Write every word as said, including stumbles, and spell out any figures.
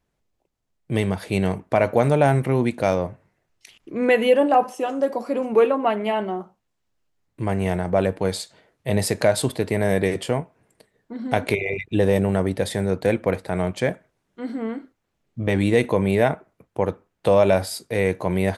Me imagino. ¿Para cuándo la han reubicado? Me dieron la opción de coger un vuelo mañana. Mañana, vale, pues en ese caso usted tiene derecho a Ujú, que le den una habitación de hotel por esta noche, ujú. bebida y comida por todas las eh, comidas